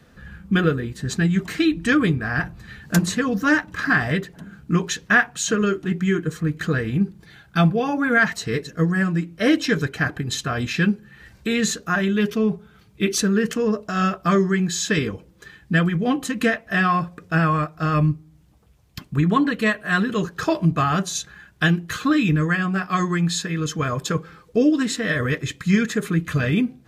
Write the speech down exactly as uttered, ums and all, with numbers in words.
millilitres. Now you keep doing that until that pad looks absolutely beautifully clean, and while we're at it, around the edge of the capping station is a little, it's a little uh, O-ring seal. Now we want to get our, our um, we want to get our little cotton buds and clean around that O-ring seal as well. So all this area is beautifully clean.